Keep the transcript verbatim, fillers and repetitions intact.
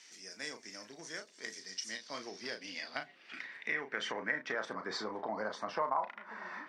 via nem a opinião do governo, evidentemente não envolvia a minha, né? Eu, pessoalmente, essa é uma decisão do Congresso Nacional,